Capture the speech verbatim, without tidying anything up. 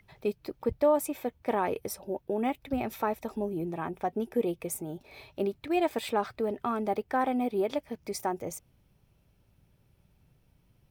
Die kwotasie verkry is honderdtweeënvyftig miljoen rand, wat nie korrek is nie. En die tweede verslag toon aan dat die kar in 'n redelike toestand is